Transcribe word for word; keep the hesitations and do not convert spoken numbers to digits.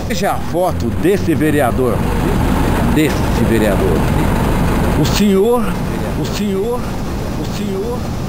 Veja a foto desse vereador, desse vereador. O senhor, o senhor, o senhor...